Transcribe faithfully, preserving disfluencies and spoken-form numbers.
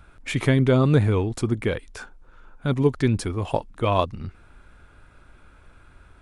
She came down the hill to the gate, and looked into the hot garden.